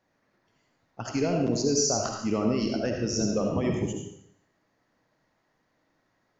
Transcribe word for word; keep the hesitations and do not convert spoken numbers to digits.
اخیراً موضع سختگیرانه‌ای علیه زندان‌های خصوصی